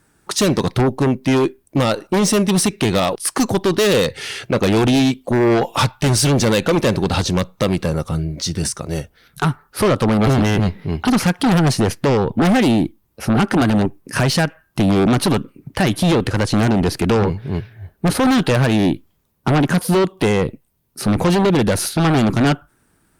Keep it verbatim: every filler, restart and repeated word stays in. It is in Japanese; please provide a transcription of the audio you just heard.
クチェーンとかトークンっていう、まあ、インセンティブ設計がつくことで、なんかよりこう、発展するんじゃないかみたいなところで始まったみたいな感じですかね。あ、そうだと思いますね。うんうんうん、あとさっきの話ですと、やはり、そのあくまでも会社っていう、まあちょっと対企業って形になるんですけど、うんうん、まあそうなるとやはり、あまり活動って、その個人レベルでは進まないのかなっ